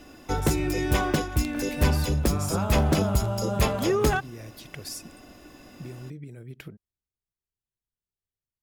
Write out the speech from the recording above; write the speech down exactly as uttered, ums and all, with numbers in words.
ya kitosi byombi bino bitudde